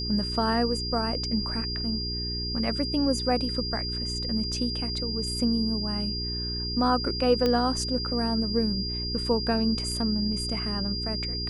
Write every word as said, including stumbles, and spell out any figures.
when the fire was bright and crackling, when everything was ready for breakfast and the tea kettle was singing away, Margaret gave a last look around the room before going to summon Mister Hale and Frederick.